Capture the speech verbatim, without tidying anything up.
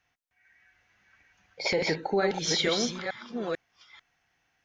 Cette coalition